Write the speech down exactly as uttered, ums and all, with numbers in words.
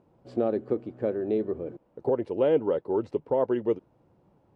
It's not a cookie-cutter neighborhood. According to land records, the property where the